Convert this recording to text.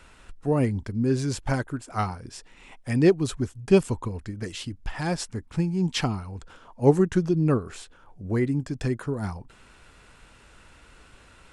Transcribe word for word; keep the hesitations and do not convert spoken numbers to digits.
sprang to Missus Packard's eyes, and it was with difficulty that she passed the clinging child over to the nurse waiting to take her out.